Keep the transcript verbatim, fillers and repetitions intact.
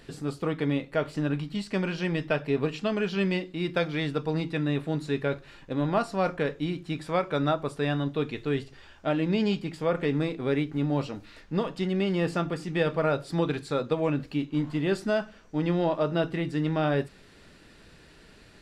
с настройками как в синергетическом режиме, так и в ручном режиме. И также есть дополнительные функции, как эм эм а-сварка и тик-сварка на постоянном токе. То есть алюминий тик-сваркой мы варить не можем. Но, тем не менее, сам по себе аппарат смотрится довольно-таки интересно. У него одна треть занимает